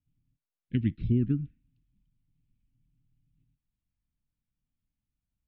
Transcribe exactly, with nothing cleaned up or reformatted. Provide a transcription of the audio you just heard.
every quarter.